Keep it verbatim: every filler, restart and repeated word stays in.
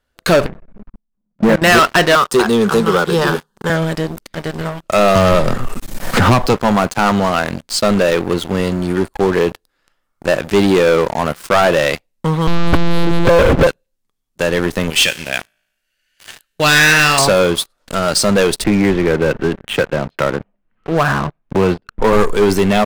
COVID. Yeah. Now I don't. Didn't even I, think about it. Yeah. Dude. No, I didn't. I didn't at all. Uh, hopped up on my timeline. Sunday was when you recorded that video on a Friday. Mm-hmm. That, that everything was shutting down. Wow. So uh, Sunday was two years ago that the shutdown started. Wow. Was or it was the announcement.